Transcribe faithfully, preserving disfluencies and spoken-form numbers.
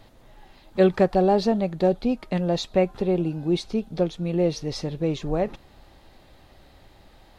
El català és anecdòtic en l'espectre lingüístic dels milers de serveis web